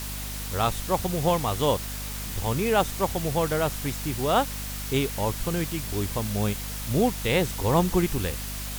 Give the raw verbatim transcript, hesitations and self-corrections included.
ৰাষ্ট্ৰসমূহৰ মাজত ধনী ৰাষ্ট্ৰসমূহৰ দ্বাৰা সৃষ্টি হোৱা এই অৰ্থনৈতিক বৈষম্যই মোৰ তেজ গৰম কৰি তোলে।